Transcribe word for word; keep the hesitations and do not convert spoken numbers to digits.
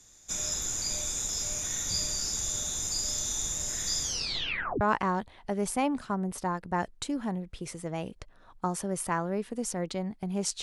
Draw out of the same common stock about two hundred pieces of eight, also his salary for the surgeon and his